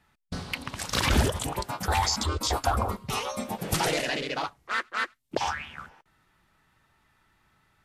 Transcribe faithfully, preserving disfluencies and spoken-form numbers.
Blast.